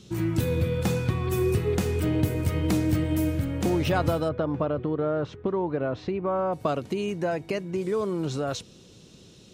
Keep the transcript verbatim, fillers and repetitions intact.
Pujada de temperatures progressiva a partir d'aquest dilluns.